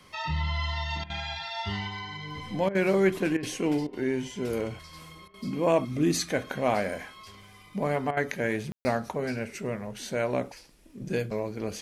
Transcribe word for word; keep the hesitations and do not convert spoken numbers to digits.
Moji roditelji su iz uh, dva bliska kraja. Moja majka je iz Brankovine, čuvenog sela, gdje je rodila se